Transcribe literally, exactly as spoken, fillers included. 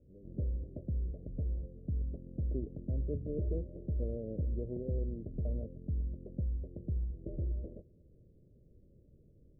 Sí, antes de eso eh, yo jugué el Final